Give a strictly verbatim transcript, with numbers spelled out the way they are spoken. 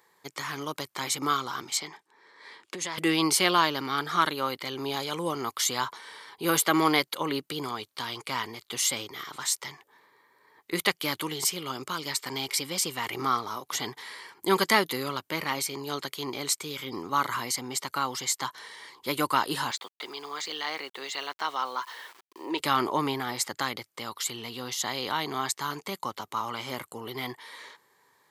että hän lopettaisi maalaamisen. Pysähdyin selailemaan harjoitelmia ja luonnoksia, joista monet oli pinoittain käännetty seinää vasten. Yhtäkkiä tulin silloin paljastaneeksi vesiväärimaalauksen, jonka täytyi olla peräisin joltakin Elstirin varhaisemmista kausista ja joka ihastutti minua sillä erityisellä tavalla, mikä on ominaista taideteoksille, joissa ei ainoastaan tekotapa ole herkullinen,